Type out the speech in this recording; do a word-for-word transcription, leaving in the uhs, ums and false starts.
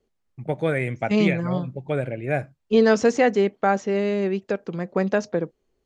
Un poco de Sí, empatía, ¿no? Un no. poco de realidad. Y no sé si allí pase, Víctor, tú me cuentas, pero